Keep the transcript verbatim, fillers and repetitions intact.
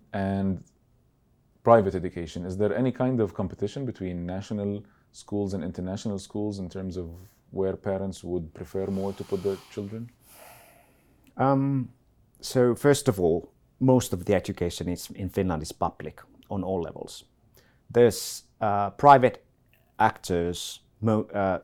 and private education. Is there any kind of competition between national schools and international schools in terms of where parents would prefer more to put their children? Um, so first of all, most of the education is, in Finland is public on all levels. There's uh, private actors mo uh,